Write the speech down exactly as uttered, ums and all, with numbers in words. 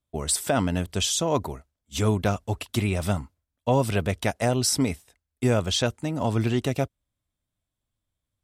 års femminuters sagor, Yoda och greven, av Rebecca L. Smith, i översättning av Ulrika Kap-